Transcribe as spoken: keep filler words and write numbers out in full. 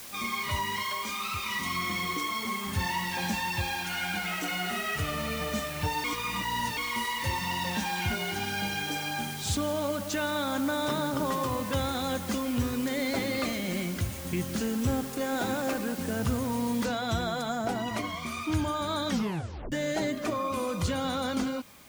सोचा ना होगा तुमने इतना प्यार करूंगा, मांगो देखो जान